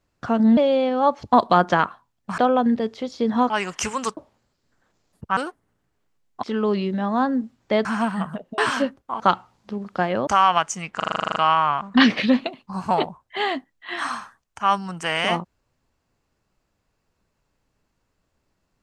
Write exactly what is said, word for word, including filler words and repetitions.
강대화, 부- 어, 맞아. 네덜란드 출신 아, 이거 기분도, 아, 화가로 유명한 아, 네가 누굴까요? 다 맞히니까. 아, 그래? 어, 다음 문제. 좋아.